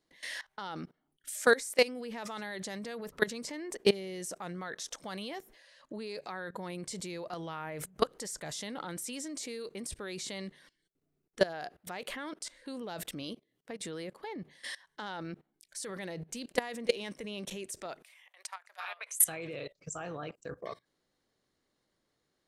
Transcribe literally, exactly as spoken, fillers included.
Um, first thing we have on our agenda with Bridgington is on March twentieth. We are going to do a live book discussion on season two, Inspiration, The Viscount Who Loved Me by Julia Quinn. Um, so we're going to deep dive into Anthony and Kate's book and talk about. I'm excited because I like their book.